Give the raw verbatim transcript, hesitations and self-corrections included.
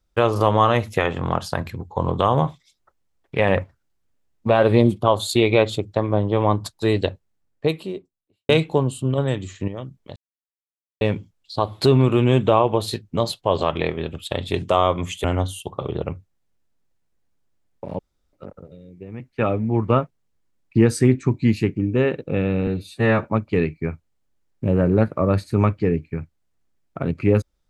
Biraz zamana ihtiyacım var sanki bu konuda ama yani verdiğim tavsiye gerçekten bence mantıklıydı. Peki şey konusunda ne düşünüyorsun? Mesela sattığım ürünü daha basit nasıl pazarlayabilirim sence? Daha müşteri nasıl sokabilirim? Ee, Demek ki abi burada piyasayı çok iyi şekilde e, şey yapmak gerekiyor. Ne derler? Araştırmak gerekiyor. Hani piyasa.